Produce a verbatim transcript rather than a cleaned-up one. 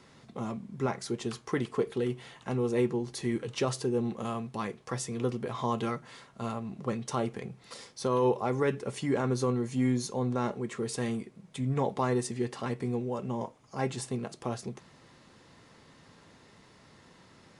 uh, black switches pretty quickly and was able to adjust to them um, by pressing a little bit harder um, when typing. So I read a few Amazon reviews on that which were saying do not buy this if you're typing and whatnot. I just think that's personal